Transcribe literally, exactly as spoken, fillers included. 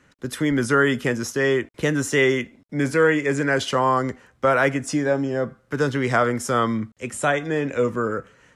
between Missouri and Kansas State. Kansas State, Missouri isn't as strong, but I could see them, you know, potentially having some excitement over